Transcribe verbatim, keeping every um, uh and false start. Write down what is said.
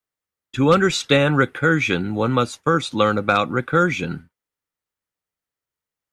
To understand recursion, one must first learn about recursion.